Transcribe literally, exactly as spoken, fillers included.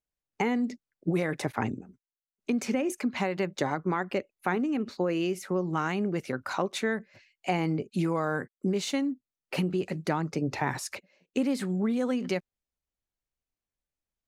and where to find them. In today's competitive job market, finding employees who align with your culture and your mission can be a daunting task. It is really difficult